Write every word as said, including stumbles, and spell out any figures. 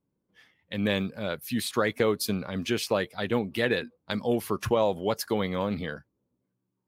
and then a few strikeouts. And I'm just like, I don't get it. I'm oh for twelve. What's going on here?